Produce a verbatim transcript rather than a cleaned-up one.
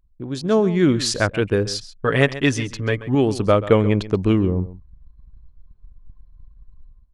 It was no use, after this, for Aunt Izzie to make rules about going into the Blue Room.